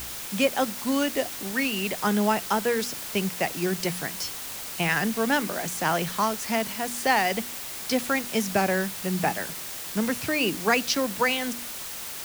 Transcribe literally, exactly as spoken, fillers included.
Get a good read on why others think that you're different. And remember, as Sally Hogshead has said, different is better than better. Number three, write your brand's